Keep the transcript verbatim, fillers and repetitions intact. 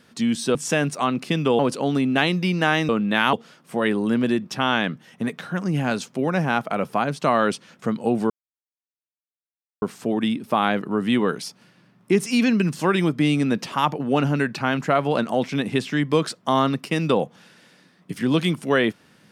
do so. Cents on Kindle. Oh, it's only ninety-nine dollars now for a limited time, and it currently has four and a half out of five stars from over forty-five reviewers. It's even been flirting with being in the top one hundred time travel and alternate history books on Kindle. If you're looking for a